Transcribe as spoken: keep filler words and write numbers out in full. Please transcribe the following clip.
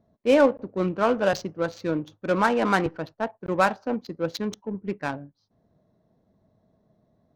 Té autocontrol de les situacions, però mai ha manifestat trobar-se en situacions complicades.